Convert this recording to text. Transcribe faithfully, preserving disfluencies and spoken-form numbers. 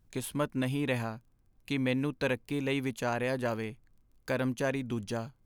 ਕਿਸਮਤ ਨਹੀਂ ਰਿਹਾ ਕੀ ਮੈਨੂੰ ਤਰੱਕੀ ਲਈ ਵਿਚਾਰਿਆ ਜਾਵੇ ਕਰਮਚਾਰੀ ਦੂਜਾ